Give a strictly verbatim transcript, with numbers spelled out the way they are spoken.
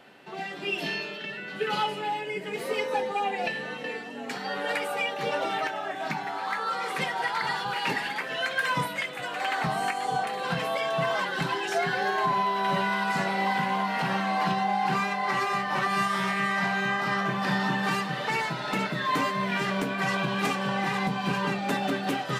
You are worthy to receive the glory, to receive the honor, to receive the power, to receive the love, to receive the adoration.